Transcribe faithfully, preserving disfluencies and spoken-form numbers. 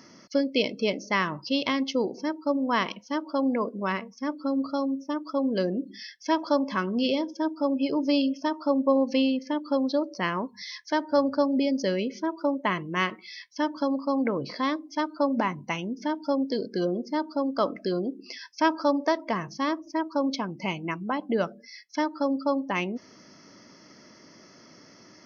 Phương tiện thiện xảo khi an trụ pháp không ngoại, pháp không nội ngoại, pháp không không, pháp không lớn, pháp không thắng nghĩa, pháp không hữu vi, pháp không vô vi, pháp không rốt ráo, pháp không không biên giới, pháp không tản mạn, pháp không không đổi khác, pháp không bản tánh, pháp không tự tướng, pháp không cộng tướng, pháp không tất cả pháp, pháp không chẳng thể nắm bắt được, pháp không không tánh.